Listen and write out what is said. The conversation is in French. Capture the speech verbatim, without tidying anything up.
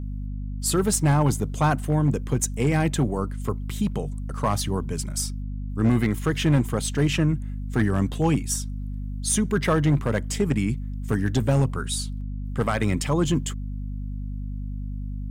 ServiceNow is the platform that puts A I to work for people across your business, removing friction and frustration for your employees, supercharging productivity for your developers, providing intelligent tools